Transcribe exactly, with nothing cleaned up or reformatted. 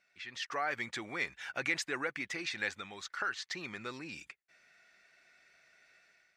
striving to win against their reputation as the most cursed team in the league.